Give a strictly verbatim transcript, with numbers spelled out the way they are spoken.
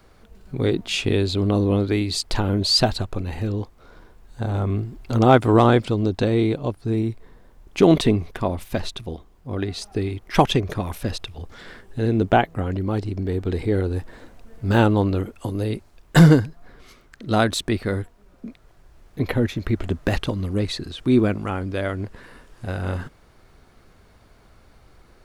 which is another one of these towns set up on a hill. Um, and I've arrived on the day of the Jaunting Car Festival, or at least the Trotting Car Festival. And in the background you might even be able to hear the man on the on the loudspeaker encouraging people to bet on the races. We went round there and uh,